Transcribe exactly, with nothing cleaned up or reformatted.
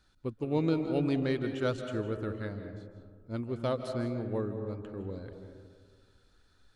But the woman only made a gesture with her hands, and without saying a word went her way.